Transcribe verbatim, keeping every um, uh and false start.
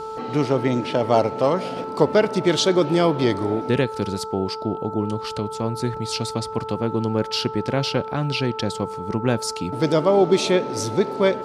Dużo większa wartość. Koperty pierwszego dnia obiegu. Dyrektor Zespołu Szkół Ogólnokształcących Mistrzostwa Sportowego numer trzy Pietrasze Andrzej Czesław Wróblewski. Wydawałoby się zwykłe